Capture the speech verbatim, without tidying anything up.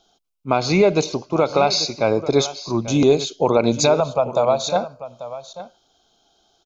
Masia d'estructura clàssica de tres crugies organitzada en planta baixa